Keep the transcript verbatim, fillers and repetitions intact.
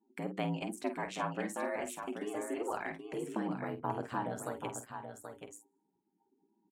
Good thing Instacart shoppers are as picky as you are. They find ripe avocados like it's avocados like it's